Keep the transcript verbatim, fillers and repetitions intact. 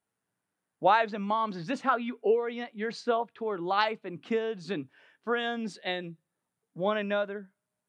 Wives and moms, is this how you orient yourself toward life and kids and friends and one another?